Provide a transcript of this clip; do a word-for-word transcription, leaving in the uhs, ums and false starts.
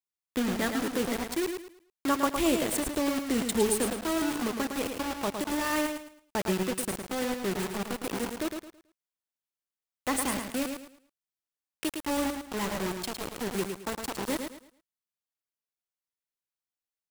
Từ năm từ năm trước, nó có thể đã giúp tôi từ chối sớm hơn mối quan hệ không có tương lai và đến được sớm hơn với những mối quan hệ nghiêm túc. Tác giả viết, kết hôn là một trong những thời điểm quan trọng nhất